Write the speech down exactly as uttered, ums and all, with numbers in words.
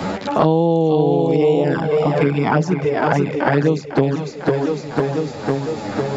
Oh, yeah, yeah. Okay, okay. I think I I just don't don't don't don't don't